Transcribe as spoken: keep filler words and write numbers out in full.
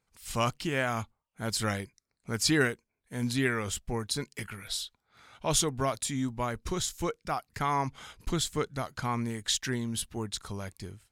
Fuck yeah. That's right. Let's hear it. N-Zero Sports and Icarus. Also brought to you by Pussfoot dot com. Pussfoot dot com, the Extreme Sports Collective.